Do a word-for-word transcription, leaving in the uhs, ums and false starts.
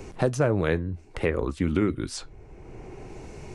Heads I win, tails you lose.